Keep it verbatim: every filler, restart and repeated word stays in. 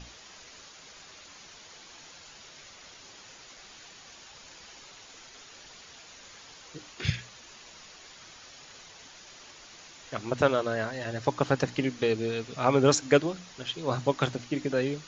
عامة أنا يعني هفكر فيها تفكير ب... ب... هعمل دراسة جدوى ماشي، وهفكر تفكير كده إيه